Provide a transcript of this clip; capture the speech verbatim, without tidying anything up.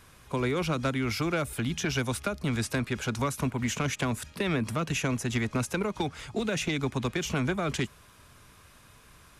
Kolejorza Dariusz Żuraw liczy, że w ostatnim występie przed własną publicznością w tym dwa tysiące dziewiętnastym roku uda się jego podopiecznym wywalczyć